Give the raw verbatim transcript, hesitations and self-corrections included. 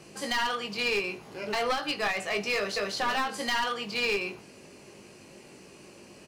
To Natalie G. I love you guys. I do. So shout out to Natalie G.